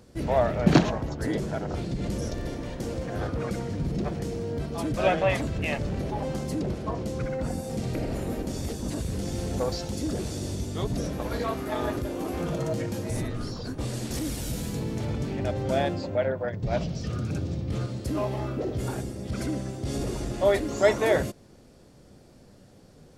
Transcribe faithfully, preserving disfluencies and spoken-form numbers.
Or uh, three, I don't know. What do I play? Yeah. Ghost. Oops. In a plaid sweater wearing glasses. Oh, wait, right there.